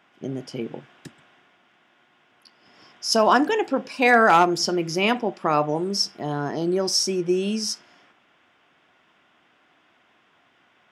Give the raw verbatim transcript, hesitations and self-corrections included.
in the table. So I'm going to prepare um, some example problems, uh, and you'll see these